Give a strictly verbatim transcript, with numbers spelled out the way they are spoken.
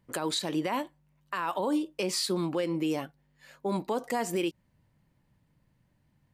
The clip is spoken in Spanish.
Causalidad a Hoy es un buen día, un podcast dirigido